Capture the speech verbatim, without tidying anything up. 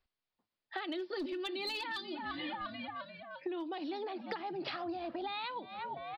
หาหนังสือพิมพ์วันนี้หรือยังรู้ไหมเรื่องนั้นกลายเป็นข่าวใหญ่ไปแล้ว